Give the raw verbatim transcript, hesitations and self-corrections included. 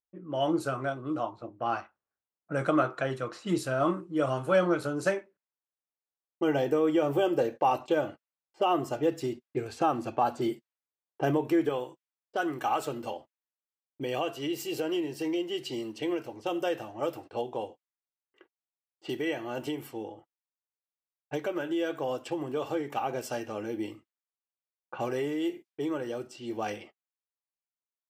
網上嘅五堂崇拜，我哋今日繼續思想約翰福音嘅信息。我哋嚟到約翰福音第八章三十一節至到三十八節，題目叫做真假信徒。未開始思想呢段聖經之前，請我哋同心低頭，我都同禱告。慈悲仁愛嘅天父，喺今日呢一個充滿咗虛假嘅世代裏邊，求你俾我哋有智慧，